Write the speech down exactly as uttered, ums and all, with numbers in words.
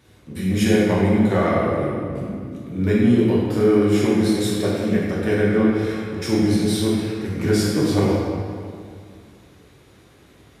Vím, že maminka není od show businessu, tatínek také nebyl od show businessu. Kde se to vzalo?